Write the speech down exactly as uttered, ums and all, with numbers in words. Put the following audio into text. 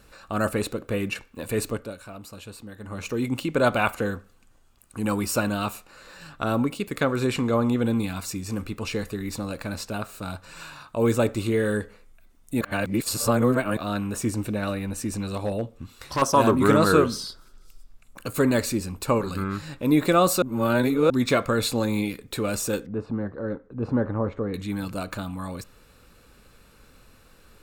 on our Facebook page at facebook.com slash This American Horror Story. You can keep it up after, you know, we sign off. Um, we keep the conversation going even in the off season, and people share theories and all that kind of stuff. Uh, always like to hear, you know, on the season finale and the season as a whole. Plus all um, the rumors. For next season, totally. Mm-hmm. And you can also want to reach out personally to us at this American or This American Horror Story at gmail dot com. We're always